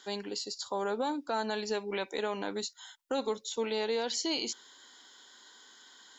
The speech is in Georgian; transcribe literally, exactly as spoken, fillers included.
ინგლისის ცხოვრება, გაანალიზებულია პიროვნების როგორც სულიერი არსი, ისე